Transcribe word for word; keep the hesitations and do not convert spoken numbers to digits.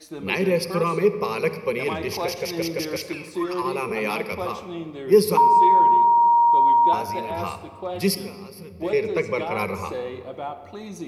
नए रेस्तोरां में पालक पनीर डिश कश कश कश कश कश आला मेयार का था। ये ज़ाती था जिसका असर देर तक बरकरार रहा।